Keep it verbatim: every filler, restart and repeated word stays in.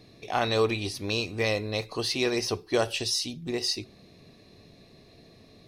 Aneurismi venne così reso più accessibile e sicuro.